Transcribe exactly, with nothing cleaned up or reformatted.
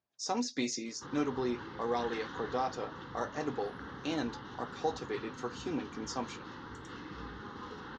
Some species, notably Aralia cordata, are edible and are cultivated for human consumption.